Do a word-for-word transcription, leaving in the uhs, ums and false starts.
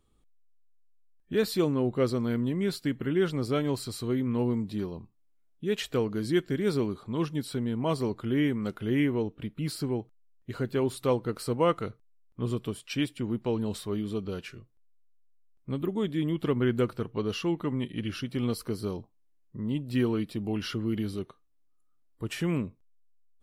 Я сел на указанное мне место и прилежно занялся своим новым делом. Я читал газеты, резал их ножницами, мазал клеем, наклеивал, приписывал, и хотя устал как собака, но зато с честью выполнил свою задачу. На другой день утром редактор подошел ко мне и решительно сказал: «Не делайте больше вырезок». «Почему?»